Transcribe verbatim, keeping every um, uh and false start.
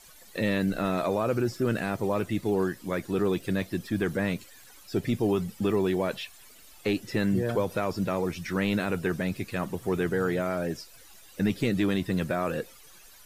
And uh, a lot of it is through an app. A lot of people are like literally connected to their bank. So people would literally watch eight, ten, yeah. twelve thousand dollars drain out of their bank account before their very eyes, and they can't do anything about it.